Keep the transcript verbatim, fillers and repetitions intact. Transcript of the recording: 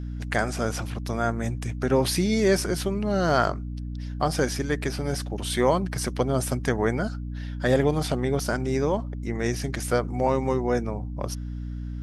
cansa desafortunadamente. Pero sí, es, es una, vamos a decirle que es una excursión que se pone bastante buena. Hay algunos amigos han ido y me dicen que está muy, muy bueno. O